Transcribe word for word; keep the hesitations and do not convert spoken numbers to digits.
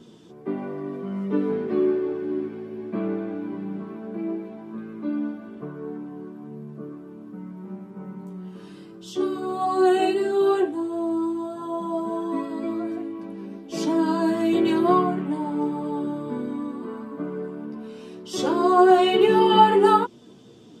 Shine your light, shine your light, shine your light.